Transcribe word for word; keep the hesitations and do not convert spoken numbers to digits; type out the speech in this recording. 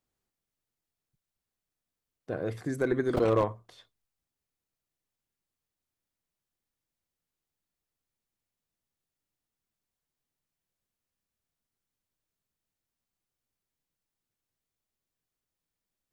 ده الفتيس ده اللي بيدي الغيارات.